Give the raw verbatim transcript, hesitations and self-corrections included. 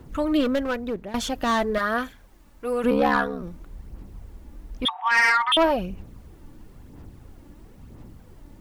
พรุ่งนี้มันวันหยุดราชการนะรู้หรือยังหยุดด้วย